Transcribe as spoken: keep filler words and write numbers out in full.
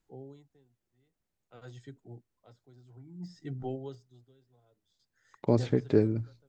ou entender as, dificu- as coisas ruins e boas dos dois lados. Com certeza.